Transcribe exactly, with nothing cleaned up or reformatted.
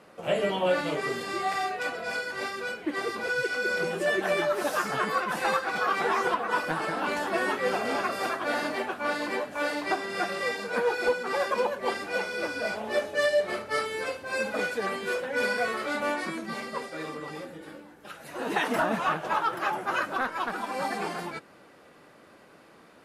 Helemaal uitlopen. Spelen we nog niet?